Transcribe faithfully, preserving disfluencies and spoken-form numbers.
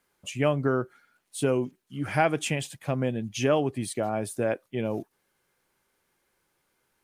younger. So you have a chance to come in and gel with these guys that, you know,